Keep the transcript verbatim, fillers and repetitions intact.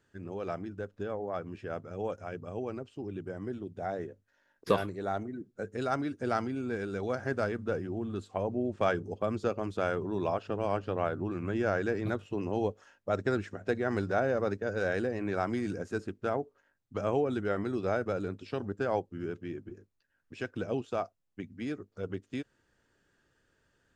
ان هو العميل ده بتاعه مش هيبقى هو هيبقى هو نفسه اللي بيعمل له الدعايه. صح. يعني العميل العميل العميل الواحد هيبدا يقول لاصحابه، فهيبقوا خمسه، خمسه هيقولوا لعشرة، عشرة هيقولوا للمية، هيلاقي نفسه ان هو بعد كده مش محتاج يعمل دعايه. بعد كده هيلاقي ان العميل الاساسي بتاعه بقى هو اللي بيعمل له دعايه، بقى الانتشار بتاعه بي بي بي بشكل اوسع بكبير بكتير.